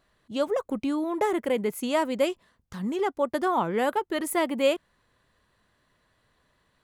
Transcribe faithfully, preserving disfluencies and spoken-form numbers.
எவ்ளோ குட்டியூண்டா இருக்கற இந்த சியா விதை, தண்ணில போட்டதும் அழகா பெருசாகுதே...